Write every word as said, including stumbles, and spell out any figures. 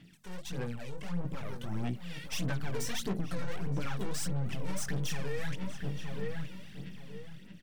trecere înaintea împăratului și dacă găsește cu care împăratul să împlinească cererea,